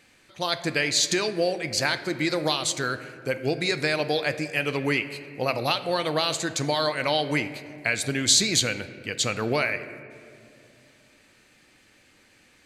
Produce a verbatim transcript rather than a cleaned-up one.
Clock today still won't exactly be the roster that will be available at the end of the week. We'll have a lot more on the roster tomorrow and all week as the new season gets underway.